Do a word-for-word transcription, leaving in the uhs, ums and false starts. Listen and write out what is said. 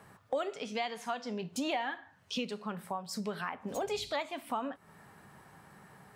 Und ich werde es heute mit dir ketokonform zubereiten. Und ich spreche vom